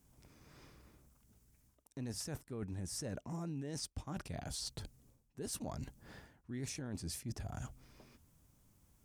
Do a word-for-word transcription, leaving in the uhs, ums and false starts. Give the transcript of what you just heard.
And as Seth Godin has said on this podcast, this one, reassurance is futile.